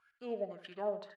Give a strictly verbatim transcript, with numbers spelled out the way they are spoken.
even if you don't.